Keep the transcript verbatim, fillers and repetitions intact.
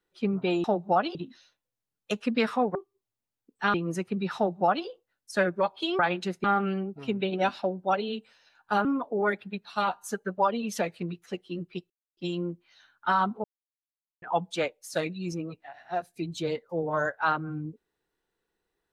can be whole body. It can be a whole um, things. It can be whole body. So rocking range of um can be a whole body, um, or it can be parts of the body. So it can be clicking, picking, um, or an object. So using a fidget or um